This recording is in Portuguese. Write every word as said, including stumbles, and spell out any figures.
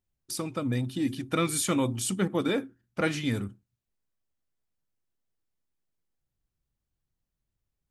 São também que, que transicionou de superpoder para dinheiro.